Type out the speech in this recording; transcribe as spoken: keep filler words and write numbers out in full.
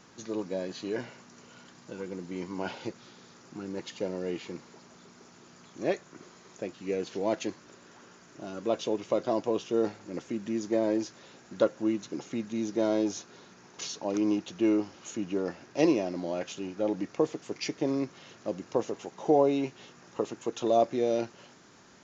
these little guys here that are going to be my my next generation. Hey, thank you guys for watching. Uh, Black Soldier five pound poster. I'm going to feed these guys. Duckweed's going to feed these guys. That's all you need to do. Feed your any animal actually. That'll be perfect for chicken. That'll be perfect for koi. Perfect for tilapia.